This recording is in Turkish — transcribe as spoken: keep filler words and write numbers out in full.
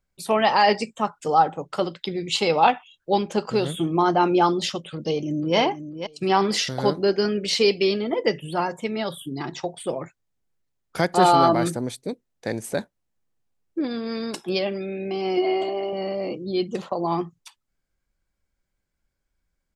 Sonra elcik taktılar, böyle kalıp gibi bir şey var. Onu Hı hı. takıyorsun madem yanlış oturdu elin diye. Şimdi yanlış Hı hı. kodladığın bir şeyi beynine de düzeltemiyorsun, yani çok zor. Kaç yaşında Am, başlamıştın tenise? hmm, yirmi yedi falan.